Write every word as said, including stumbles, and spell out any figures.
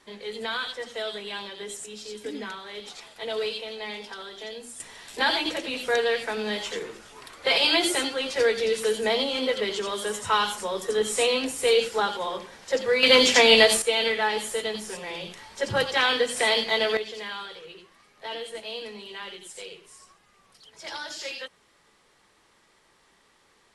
is not to fill the young of this species with knowledge and awaken their intelligence, nothing could be further from the truth. The aim is simply to reduce as many individuals as possible to the same safe level, to breed and train a standardized citizenry, to put down dissent and originality. That is the aim in the United States. To illustrate the